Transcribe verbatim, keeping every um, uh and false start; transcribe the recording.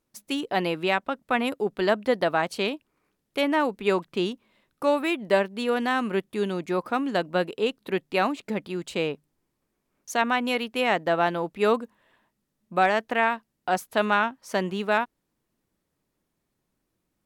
સસ્તી અને વ્યાપકપણે ઉપલબ્ધ દવા છે. તેના ઉપયોગથી કોવિડ દર્દીઓના મૃત્યુનું જોખમ લગભગ એક તૃતીયાંશ ઘટ્યું છે. સામાન્ય રીતે આ દવાનો ઉપયોગ બળતરા, અસ્થમા, સંધિવા